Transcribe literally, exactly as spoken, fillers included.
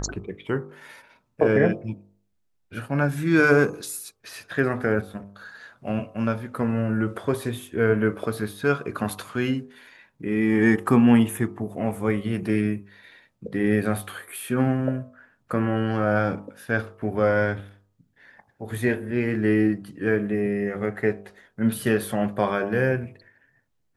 architecture. Euh, Ok. genre, on a vu, euh, c- c'est très intéressant. On, on a vu comment le processus, euh, le processeur est construit et comment il fait pour envoyer des, des instructions, comment euh, faire pour, euh, pour gérer les, euh, les requêtes, même si elles sont en parallèle.